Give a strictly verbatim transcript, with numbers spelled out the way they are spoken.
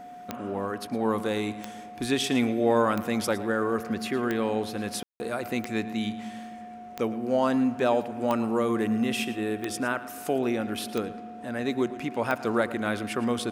war. It's more of a positioning war on things like rare earth materials, and it's, I think that the the One Belt, One Road initiative is not fully understood. And I think what people have to recognize, I'm sure most of